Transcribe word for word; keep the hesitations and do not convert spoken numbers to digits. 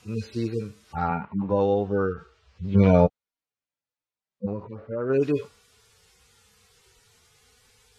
in the season. Uh, I'm gonna go over, you know, what I really do.